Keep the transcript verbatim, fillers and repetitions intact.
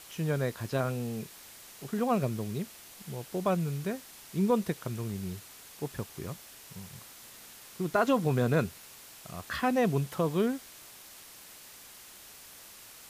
주년에 가장 훌륭한 감독님 뭐 뽑았는데 임권택 감독님이 뽑혔고요. 어. 그리고 따져보면은 어, 칸의 문턱을